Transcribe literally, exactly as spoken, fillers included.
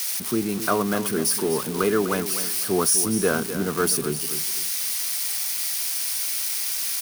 completing elementary school and later went to Waseda University.